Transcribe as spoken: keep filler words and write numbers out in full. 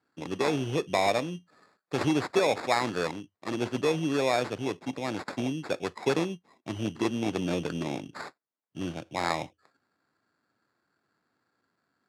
The day he hit bottom, because he was still floundering, and it was the day he realized that he had people on his teams that were quitting, and he didn't even know their names. And he was like, wow.